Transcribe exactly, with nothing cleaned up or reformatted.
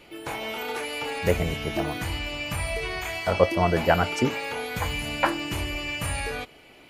দেখে নিচ্ছি কেমন, তারপর তোমাদের জানাচ্ছি।